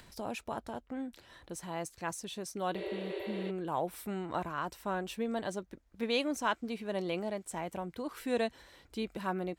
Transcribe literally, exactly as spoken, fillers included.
Ausdauersportarten. Das heißt klassisches Nordic Walken, Laufen, Radfahren, Schwimmen, also Be- Bewegungsarten, die ich über einen längeren Zeitraum durchführe, die haben eine